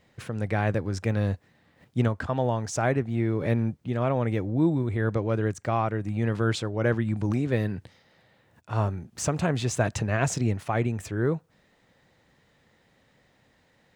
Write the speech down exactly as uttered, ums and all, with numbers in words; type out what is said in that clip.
from the guy that was going to, you know, come alongside of you. And, you know, I don't want to get woo woo here, but whether it's God or the universe or whatever you believe in, um, sometimes just that tenacity and fighting through,